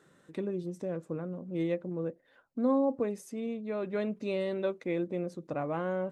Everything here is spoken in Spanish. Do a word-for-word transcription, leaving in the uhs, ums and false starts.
¿Qué le dijiste al fulano? Y ella como de, no, pues sí, yo, yo entiendo que él tiene su trabajo